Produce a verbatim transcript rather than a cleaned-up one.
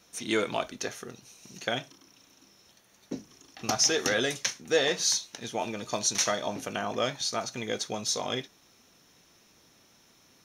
For you it might be different, okay? And that's it really. This is what I'm going to concentrate on for now though, so that's going to go to one side.